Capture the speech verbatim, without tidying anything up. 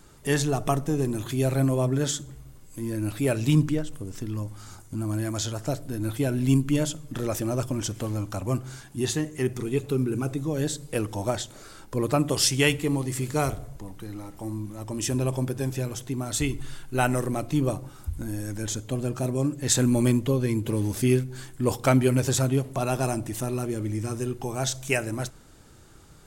es la parte de energías renovables y energías limpias, por decirlo de una manera más exacta, de energías limpias relacionadas con el sector del carbón. Y ese, el proyecto emblemático es Elcogas. Por lo tanto, si hay que modificar, porque la, la Comisión de la Competencia lo estima así, la normativa eh, del sector del carbón, es el momento de introducir los cambios necesarios para garantizar la viabilidad del Elcogas, que además